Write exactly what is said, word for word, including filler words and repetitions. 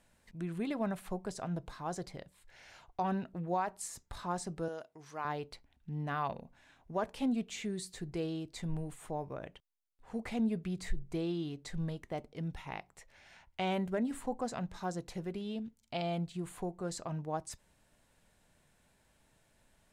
We really want to focus on the positive, on what's possible right now. What can you choose today to move forward? Who can you be today to make that impact? And when you focus on positivity and you focus on what's